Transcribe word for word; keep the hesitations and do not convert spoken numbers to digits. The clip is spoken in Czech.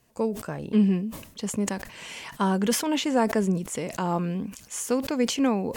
koukají. Mm-hmm, přesně tak. A kdo jsou naši zákazníci? Um, jsou to většinou